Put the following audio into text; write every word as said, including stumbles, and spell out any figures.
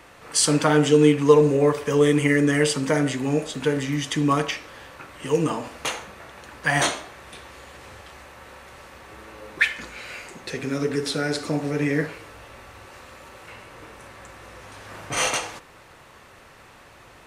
Sometimes you'll need a little more fill in here and there. Sometimes you won't. Sometimes you use too much. You'll know. Bam. Take another good sized clump of it here.